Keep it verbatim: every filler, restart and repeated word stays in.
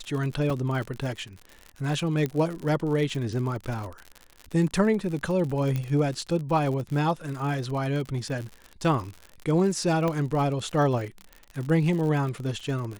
you're entitled to my protection, and I shall make what reparation is in my power." Then turning to the colored boy, who had stood by with mouth and eyes wide open, he said, "Tom, go and saddle and bridle Starlight, and bring him around for this gentleman."